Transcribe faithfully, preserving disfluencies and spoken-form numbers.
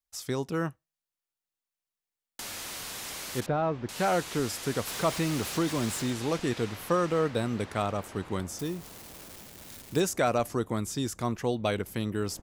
filter. It has the characteristic of cutting the frequencies located further than the cutoff frequency. This cutoff frequency is controlled by the fingers